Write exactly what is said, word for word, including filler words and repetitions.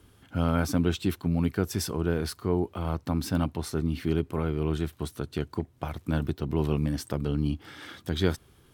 Já jsem byl ještě v komunikaci s ODSkou a tam se na poslední chvíli projevilo, že v podstatě jako partner by to bylo velmi nestabilní. Takže